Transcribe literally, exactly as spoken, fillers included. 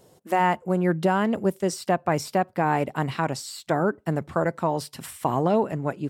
that when you're done with this step-by-step guide on how to start and the protocols to follow and what you